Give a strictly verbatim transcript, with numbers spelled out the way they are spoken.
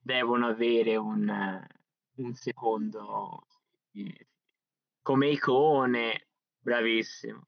devono avere un, un secondo, come icone, bravissimo.